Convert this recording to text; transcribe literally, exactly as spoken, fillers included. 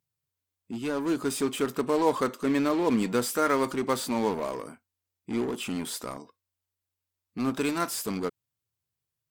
Я выкосил чертополох от каменоломни до старого крепостного вала и очень устал. На тринадцатом году